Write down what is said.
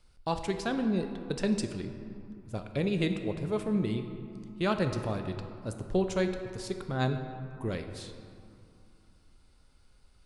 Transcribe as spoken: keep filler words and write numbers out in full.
After examining it attentively, without any hint whatever from me, he identified it as the portrait of the sick man, Graves.